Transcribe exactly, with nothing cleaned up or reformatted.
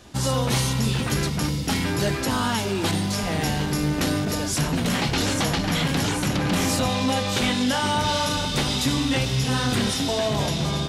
So sweet, the dying ten. So much, so much, so much enough to make plans for